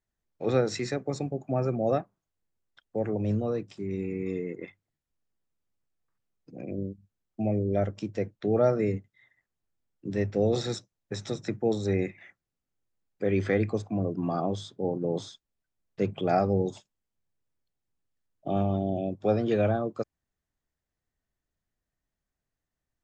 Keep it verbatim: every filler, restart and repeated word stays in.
O sea, sí se ha puesto un poco más de moda por lo mismo de que mm, como la arquitectura de, de todos es- estos tipos de periféricos como los mouse o los teclados ah, pueden llegar a ocasionar